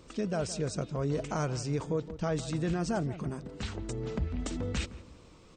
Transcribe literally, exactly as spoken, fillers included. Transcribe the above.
که در سیاست‌های ارضی خود تجدید نظر می‌کند.